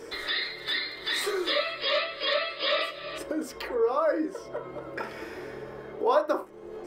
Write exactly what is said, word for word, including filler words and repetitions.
Jesus Christ. What the f